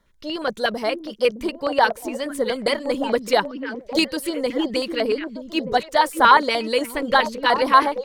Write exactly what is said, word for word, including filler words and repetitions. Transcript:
ਕੀ ਮਤਲਬ ਹੈ ਕੀ ਇੱਥੇ ਕੋਈ ਆਕਸੀਜਨ ਸਿਲੰਡਰ ਨਹੀਂ ਬਚਿਆ? ਕੀ ਤੁਸੀਂ ਨਹੀਂ ਦੇਖ ਰਹੇ ਕੀ ਬੱਚਾ ਸਾਹ ਲੈਣ ਲਈ ਸੰਘਰਸ਼ ਕਰ ਰਿਹਾ ਹੈ?